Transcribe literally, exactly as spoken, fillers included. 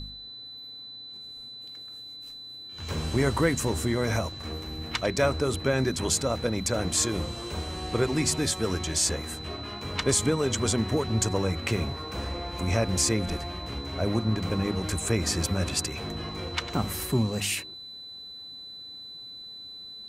We are grateful for your help. I doubt those bandits will stop anytime soon, but at least this village is safe. This village was important to the late king. If we hadn't saved it, I wouldn't have been able to face His Majesty. How foolish.